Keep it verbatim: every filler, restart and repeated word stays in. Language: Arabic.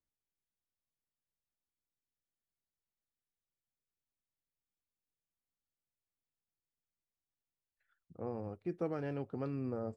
اه اكيد طبعا يعني. وكمان